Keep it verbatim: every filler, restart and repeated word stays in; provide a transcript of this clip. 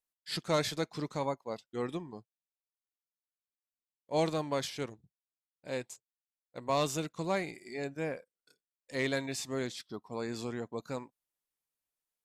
Şu karşıda kuru kavak var. Gördün mü? Oradan başlıyorum. Evet. E, Bazıları kolay, yine de eğlencesi böyle çıkıyor. Kolayı zoru yok. Bakalım.